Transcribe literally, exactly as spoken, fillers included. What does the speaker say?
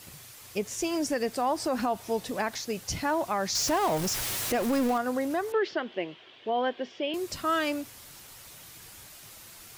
it seems that it's also helpful to actually tell ourselves that we want to remember something, while at the same time